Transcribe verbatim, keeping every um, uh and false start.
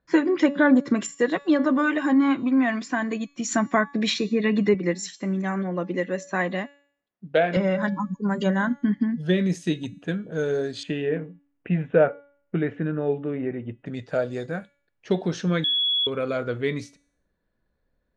Sevdim, tekrar gitmek isterim. Ya da böyle hani bilmiyorum, sen de gittiysen farklı bir şehire gidebiliriz. İşte Milano olabilir vesaire. Ben Ee, hani aklıma gelen. Hı hı. Venice'e gittim. Ee, şeye Pizza Kulesi'nin olduğu yere gittim İtalya'da. Çok hoşuma gitti oralarda. Venice